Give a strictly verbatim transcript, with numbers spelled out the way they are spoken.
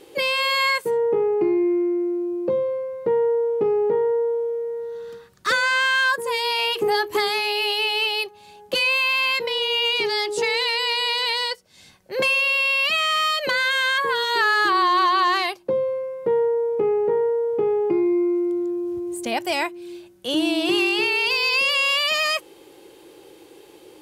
Stay up there.